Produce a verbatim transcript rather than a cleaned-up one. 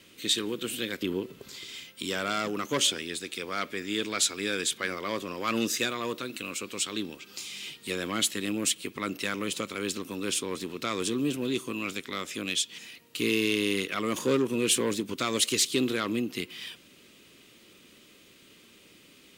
que si el voto es negativo, y hará una cosa, y es de que va a pedir la salida de España de la OTAN, o va a anunciar a la OTAN que nosotros salimos. Y además tenemos que plantearlo esto a través del Congreso de los Diputados. Él mismo dijo en unas declaraciones que a lo mejor el Congreso de los Diputados, que es quien realmente